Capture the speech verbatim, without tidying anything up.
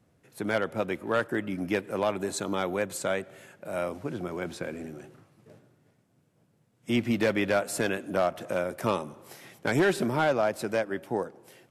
It's a matter of public record. You can get a lot of this on my website. Uh, what is my website anyway? E P W dot senate dot com. Now, here are some highlights of that report.